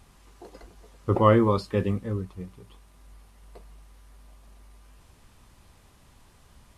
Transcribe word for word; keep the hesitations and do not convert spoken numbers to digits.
The boy was getting irritated.